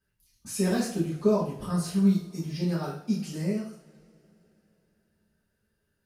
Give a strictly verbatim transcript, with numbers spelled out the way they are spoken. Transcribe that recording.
Ces restes du corps du prince Louis et du général Hitler